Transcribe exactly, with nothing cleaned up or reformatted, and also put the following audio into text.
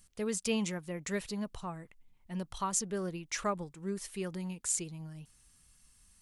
There was danger of their drifting apart, and the possibility troubled Ruth Fielding exceedingly.